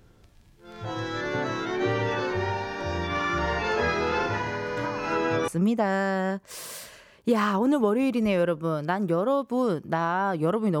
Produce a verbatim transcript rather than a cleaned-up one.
맞습니다. 야, 오늘 월요일이네요, 여러분. 난 여러분, 나 여러분이 너무